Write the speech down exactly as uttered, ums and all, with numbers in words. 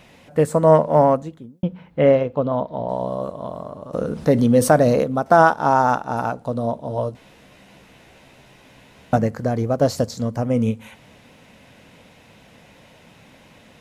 でその時期に、えー、この天に召され、またあこのまで下り、私たちのために